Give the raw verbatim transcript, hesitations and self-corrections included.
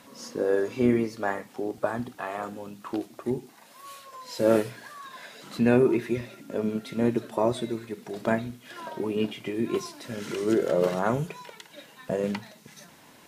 So here is my broadband. I am on TalkTalk. So to know if you um to know the password of your broadband, all you need to do is turn the router around and then